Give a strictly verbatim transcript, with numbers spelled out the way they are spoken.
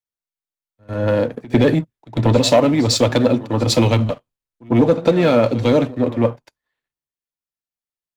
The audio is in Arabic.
آآ ابتدائي كنت مدرسة عربي، بس بعد كده نقلت مدرسة لغات بقى، واللغة التانية اتغيّرت من وقت لوقت.